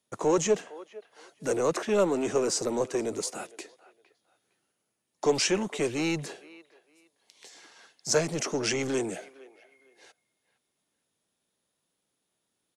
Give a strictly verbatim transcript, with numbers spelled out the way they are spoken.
Također, da ne otkrivamo njihove sramote i nedostatke. Komšiluk je vid zajedničkog življenja.